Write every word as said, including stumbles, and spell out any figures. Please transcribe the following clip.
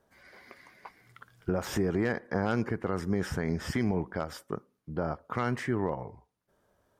La serie è anche trasmessa in simulcast da Crunchyroll.